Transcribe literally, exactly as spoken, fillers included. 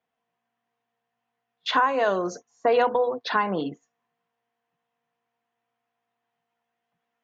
Chiao's Sayable Chinese.